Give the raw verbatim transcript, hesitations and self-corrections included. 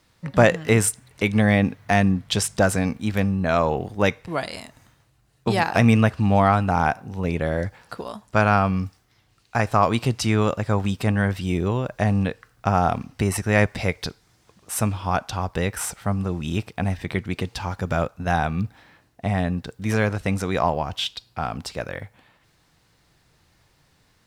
but mm-hmm. is ignorant and just doesn't even know. Like, right. Yeah. I mean, like, more on that later. Cool. But um, I thought we could do like a weekend review, and um, basically I picked some hot topics from the week, and I figured we could talk about them. And these are the things that we all watched um, together.